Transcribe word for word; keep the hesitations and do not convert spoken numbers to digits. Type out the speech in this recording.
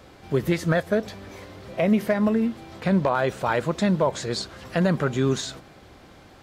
With this method, any family can buy five or ten boxes and then produce